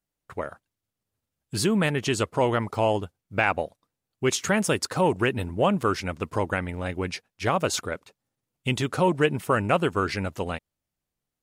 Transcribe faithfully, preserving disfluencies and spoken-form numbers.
Zoo manages a program called Babel, which translates code written in one version of the programming language, JavaScript, into code written for another version of the language.